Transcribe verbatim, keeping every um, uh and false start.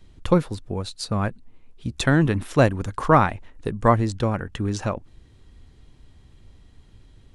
Teufelsborst saw it. He turned and fled with a cry that brought his daughter to his help.